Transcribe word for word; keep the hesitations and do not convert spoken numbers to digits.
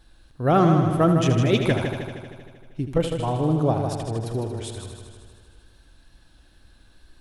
Rum from Jamaica. He pushed bottle and glass towards Wolverstone.